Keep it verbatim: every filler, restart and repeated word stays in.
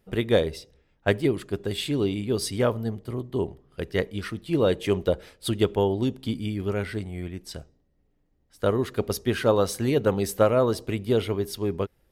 напрягаясь, а девушка тащила ее с явным трудом, хотя и шутила о чем-то, судя по улыбке и выражению лица. Старушка поспешала следом и старалась придерживать свой багаж.